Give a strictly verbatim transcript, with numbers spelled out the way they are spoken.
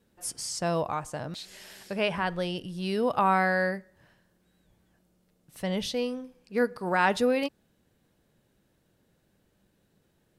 That's so awesome. Okay, Hadley, you are finishing, you're graduating